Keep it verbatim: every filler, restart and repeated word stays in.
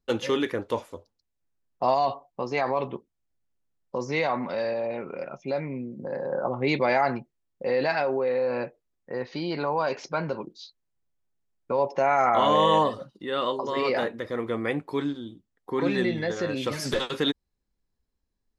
شولي كان تحفة. اه فظيع برضو، فظيع. آه، افلام آه، رهيبه يعني. آه، لا وفي اللي هو اكسباندابلز، اللي هو بتاع آه، آه يا الله، ده فظيع. ده كانوا مجمعين كل كل كل الناس الجامده. الشخصيات اللي